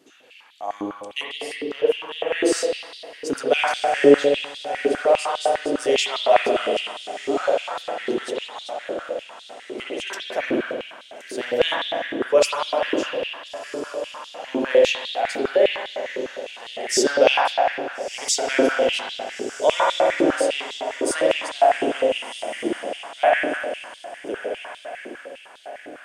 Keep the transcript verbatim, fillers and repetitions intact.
Um, since the last generation, the cross-fertilization of life same thing, request homepage. Homepage, that's what they send back, you can send back information. All you can see, the same thing's happening. Right?